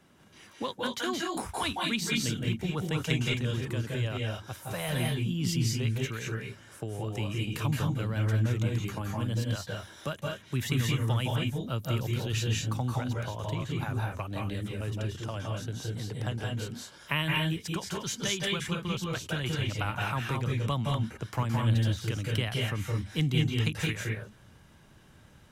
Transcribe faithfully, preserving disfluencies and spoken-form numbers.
Well, well until, until quite recently, recently people were thinking, thinking that it was going to be a, a fairly, fairly easy victory for the incumbent Narendra Modi, the Prime Minister. Minister. But, but we've seen we've a revival of the opposition Congress Party, who have run India for most of the time since independence. And, and it's got to the stage where people are speculating about how big of a bump the Prime Minister is going to get from Indian Patriot.